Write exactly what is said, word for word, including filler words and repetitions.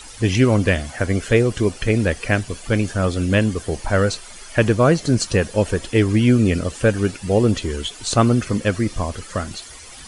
The Girondins, having failed to obtain their camp of twenty thousand men before Paris, had devised instead of it a reunion of Federate volunteers summoned from every part of France.